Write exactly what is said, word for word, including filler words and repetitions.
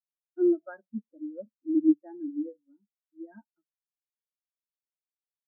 En la part posterior, limitant amb l'herba, hi ha el cor.